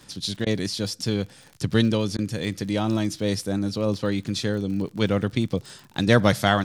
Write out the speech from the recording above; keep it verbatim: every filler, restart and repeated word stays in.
which is great. It's just to to bring those into into the online space then as well, as where you can share them w- with other people, and they're by far